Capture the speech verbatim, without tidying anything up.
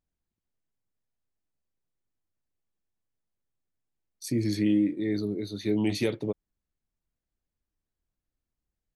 Sí, sí, sí, eso, eso sí es muy cierto.